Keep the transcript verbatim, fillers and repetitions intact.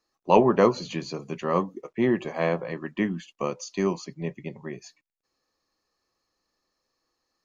Lower dosages of the drug appear to have a reduced but still significant risk.